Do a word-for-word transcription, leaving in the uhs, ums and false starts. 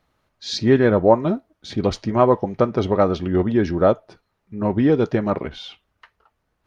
Si ella era bona, si l'estimava com tantes vegades li ho havia jurat, no havia de témer res.